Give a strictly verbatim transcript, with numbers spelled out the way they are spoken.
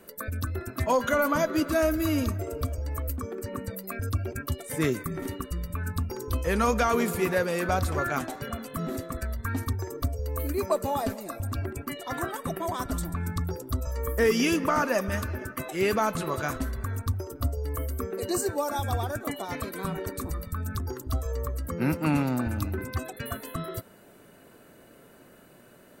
Okarama bidemi. Say, eno ga we feed them e ba to waka. Iri popo e ni. Agona ko power ato. E yi gba dem e ba to waka. E disi bora ba ware to pa ke na ato. Mm mm.